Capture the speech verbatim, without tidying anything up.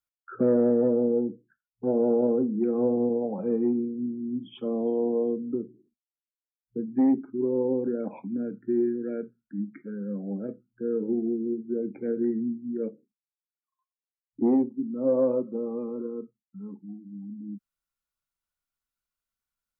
khởi ho yo ein sab ذكر رحمة ربك عبده زكريا إذ نادى ربه